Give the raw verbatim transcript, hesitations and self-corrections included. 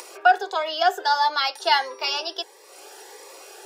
per tutorial segala macam. Kayaknya kita